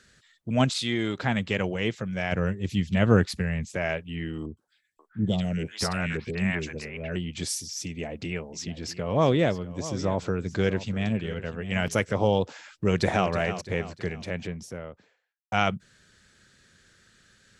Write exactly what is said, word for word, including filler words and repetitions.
once you kind of get away from that, or if you've never experienced that, you you don't, you don't understand, understand the dangers of it, you just see the ideals. You just go, oh yeah, well, this is all for the good of humanity or whatever. You know, it's like the whole road to hell, right? It's paved with good intentions. So, um,